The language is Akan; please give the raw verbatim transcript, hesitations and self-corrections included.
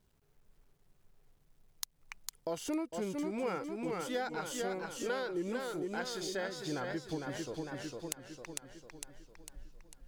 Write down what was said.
Ɔsono tuntum a otua aso na ne nufu ahyehyɛ gyina bepɔ bi so.